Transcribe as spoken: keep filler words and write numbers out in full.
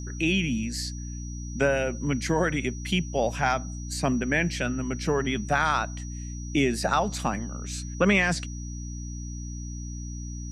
eighties, the majority of people have some dementia, and the majority of that is Alzheimer's. Let me ask you,